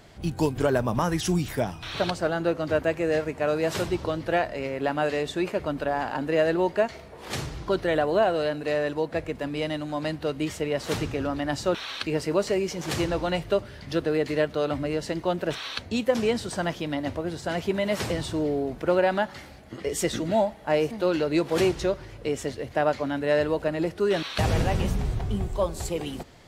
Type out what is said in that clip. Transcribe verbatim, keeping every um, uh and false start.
y contra la mamá de su hija. Estamos hablando del contraataque de Ricardo Biasotti contra eh, la madre de su hija, contra Andrea del Boca, contra el abogado de Andrea del Boca, que también en un momento dice Biasotti que lo amenazó. Dijo, si vos seguís insistiendo con esto, yo te voy a tirar todos los medios en contra. Y también Susana Jiménez, porque Susana Jiménez en su programa eh, se sumó a esto, lo dio por hecho, eh, se, estaba con Andrea del Boca en el estudio. La verdad que es inconcebible.